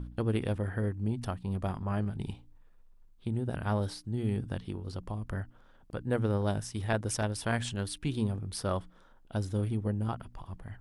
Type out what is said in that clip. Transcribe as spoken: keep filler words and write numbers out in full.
Nobody ever heard me talking about my money. He knew that Alice knew that he was a pauper, but nevertheless he had the satisfaction of speaking of himself as though he were not a pauper.